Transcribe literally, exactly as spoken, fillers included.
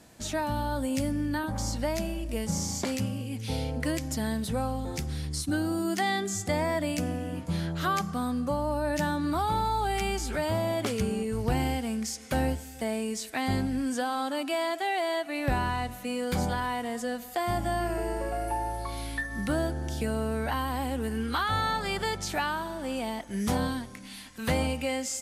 Trolley in Knox Vegas, see good times roll smooth and steady. Hop on board, I'm always ready. Weddings, birthdays, friends all together. Every ride feels light as a feather. Book your ride with Molly the trolley at Knox Vegas.